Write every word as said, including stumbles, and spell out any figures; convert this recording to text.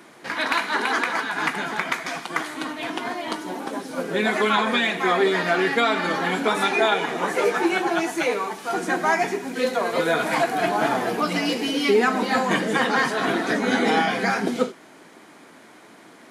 Viene con aumento, viene Alejandro, que nos están matando. Vos seguís pidiendo deseos. Cuando se apaga se cumple todo. Claro. Vos seguís pidiendo. Tiramos todo.